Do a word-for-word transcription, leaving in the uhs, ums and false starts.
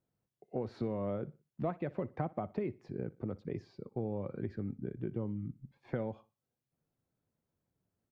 och så verkar folk tappa aptit på något vis. Och liksom de, de får